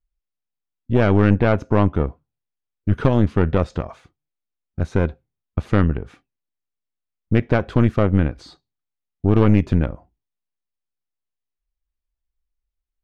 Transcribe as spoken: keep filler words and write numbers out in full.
Yeah, we're in Dad's Bronco. You're calling for a dust-off. I said, affirmative. Make that twenty-five minutes. What do I need to know?